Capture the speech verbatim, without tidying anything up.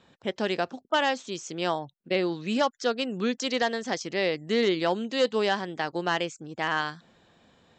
배터리가 폭발할 수 있으며 매우 위협적인 물질이라는 사실을 늘 염두에 둬야 한다고 말했습니다.